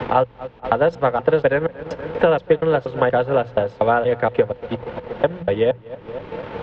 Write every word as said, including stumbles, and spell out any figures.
A vegades, a vegades, verem que després en les maies de les vegades que veiem, veiem,